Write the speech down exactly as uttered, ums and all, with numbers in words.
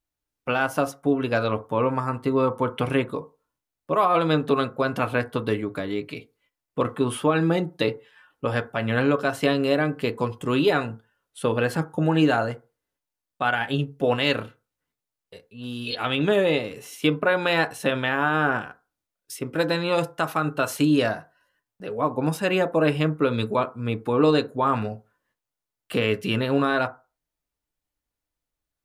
Plazas públicas de los pueblos más antiguos de Puerto Rico, probablemente uno encuentra restos de yucayeque, porque usualmente los españoles lo que hacían eran que construían sobre esas comunidades para imponer. Y a mí me siempre me se me ha siempre he tenido esta fantasía de wow, ¿cómo sería, por ejemplo, en mi, mi pueblo de Cuamo, que tiene una de las